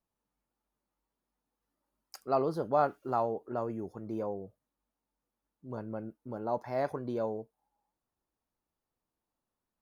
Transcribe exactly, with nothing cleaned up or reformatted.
เรารู้สึกว่าเราเราอยู่คนเดียว เหมือนเหมือนเหมือนเราแพ้คนเดียว